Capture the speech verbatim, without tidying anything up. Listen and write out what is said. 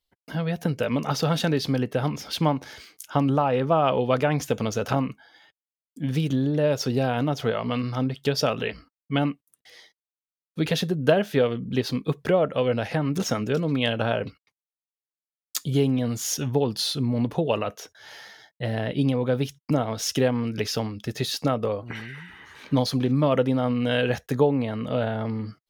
jag vet inte, men alltså han kände ju som en lite, han, som han, han lajva och var gangster på något sätt. Han ville så gärna, tror jag, men han lyckades aldrig. Men det var kanske inte därför jag blev som upprörd över den där händelsen. Det var nog mer det här gängens våldsmonopol, att eh, ingen vågar vittna, skrämd liksom till tystnad, och mm. någon som blir mördad innan eh, rättegången. Eh,